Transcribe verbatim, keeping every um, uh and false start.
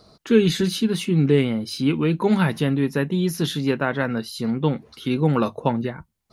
这一时期的训练演习为公海舰队在第一次世界大战的行动提供了框架。